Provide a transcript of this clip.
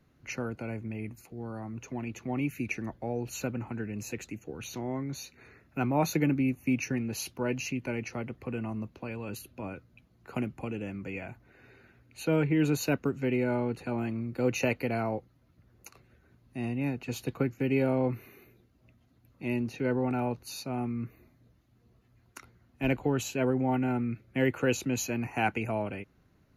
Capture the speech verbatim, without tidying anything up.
chart that I've made for um, twenty twenty, featuring all seven hundred sixty-four songs. And I'm also going to be featuring the spreadsheet that I tried to put in on the playlist, but couldn't put it in, but yeah. So here's a separate video telling, go check it out. And yeah, just a quick video. And to everyone else, um, and of course, everyone, um, Merry Christmas and Happy Holiday.